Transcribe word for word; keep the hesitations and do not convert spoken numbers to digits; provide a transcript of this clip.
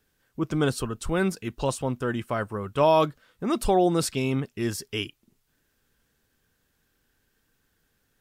with the Minnesota Twins a plus one thirty-five road dog, and the total in this game is eight.